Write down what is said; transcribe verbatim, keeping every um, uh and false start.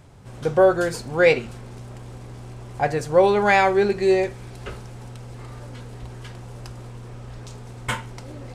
the burgers ready. I just roll around really good.